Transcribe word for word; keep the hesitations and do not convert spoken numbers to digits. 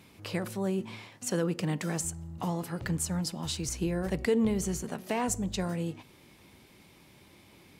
carefully so that we can address all of her concerns while she's here. The good news is that the vast majority